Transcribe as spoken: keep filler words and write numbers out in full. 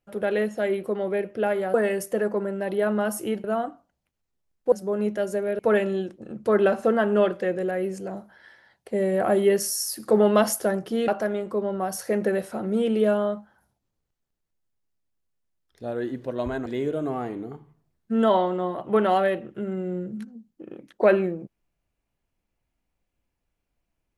naturaleza y como ver playas, pues te recomendaría más ir a pues bonitas de ver por el, por la zona norte de la isla, que ahí es como más tranquila, también como más gente de familia. Claro, y por lo menos peligro no hay, ¿no? No, no, bueno, a ver, mm, ¿cuál?